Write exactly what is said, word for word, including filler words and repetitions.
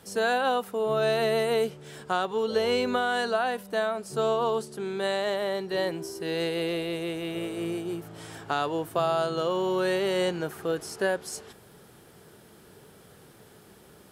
Self away, I will lay my life down, souls to mend and save. I will follow in the footsteps